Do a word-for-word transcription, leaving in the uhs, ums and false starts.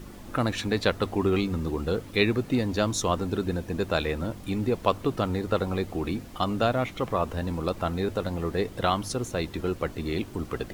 കണക്ഷൻ്റെ ചട്ടക്കൂടുകളിൽ നിന്നുകൊണ്ട് എഴുപത്തിയഞ്ചാം സ്വാതന്ത്ര്യദിനത്തിൻ്റെ തലേന്ന് ഇന്ത്യ പത്തു തണ്ണീർത്തടങ്ങളെ കൂടി അന്താരാഷ്ട്ര പ്രാധാന്യമുള്ള തണ്ണീർത്തടങ്ങളുടെ റാംസർ സൈറ്റുകൾ പട്ടികയിൽ ഉൾപ്പെടുത്തി.